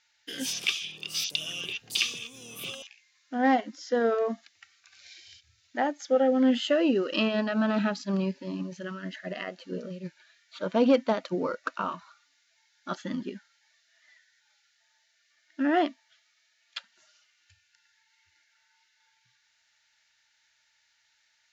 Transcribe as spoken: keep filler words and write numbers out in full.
Alright, so that's what I want to show you, and I'm going to have some new things that I'm going to try to add to it later. So if I get that to work, I'll, I'll send you. Alright.